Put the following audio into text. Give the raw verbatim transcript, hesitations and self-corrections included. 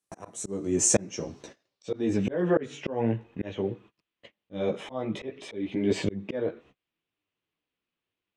absolutely essential. So these are very, very strong metal, uh, fine tipped, so you can just sort of get it